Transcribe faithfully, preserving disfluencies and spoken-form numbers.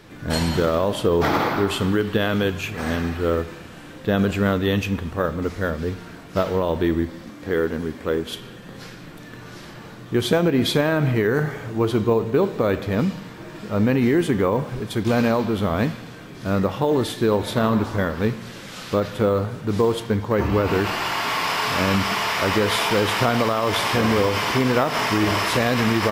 And uh, also there's some rib damage and uh, damage around the engine compartment apparently. That will all be repaired and replaced. Yosemite Sam here was a boat built by Tim uh, many years ago. It's a Glenelg design. Uh, the hull is still sound apparently, but uh, the boat's been quite weathered. And I guess as time allows, Tim will clean it up, re-sand and revive.